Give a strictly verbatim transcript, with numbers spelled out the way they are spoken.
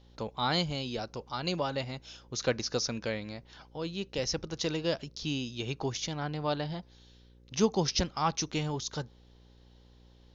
तो आए हैं या तो आने वाले हैं, उसका डिस्कशन करेंगे। और ये कैसे पता चलेगा कि यही क्वेश्चन आने वाले हैं? जो क्वेश्चन आ चुके हैं उसका